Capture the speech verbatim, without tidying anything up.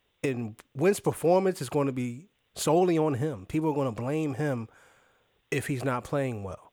And Wentz performance is going to be solely on him. People are going to blame him if he's not playing well.